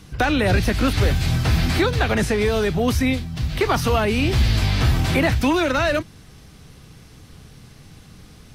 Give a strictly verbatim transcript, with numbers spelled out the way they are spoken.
Darle a Richard Cruz, pues. ¿Qué onda con ese video de Pussy? ¿Qué pasó ahí? ¿Eras tú de verdad? ¿Era